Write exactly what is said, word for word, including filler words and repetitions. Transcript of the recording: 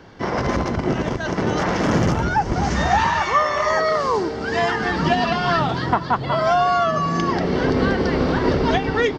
Henry!